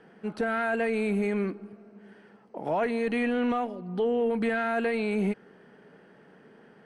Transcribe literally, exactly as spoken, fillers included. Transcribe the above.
أنعمت عليهم غير المغضوب عليهم